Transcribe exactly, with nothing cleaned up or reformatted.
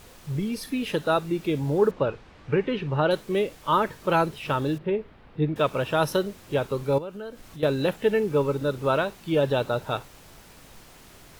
बीसवीं शताब्दी के मोड़ पर ब्रिटिश भारत में आठ प्रांत शामिल थे, जिनका प्रशासन या तो गवर्नर या लेफ्टिनेंट गवर्नर द्वारा किया जाता था।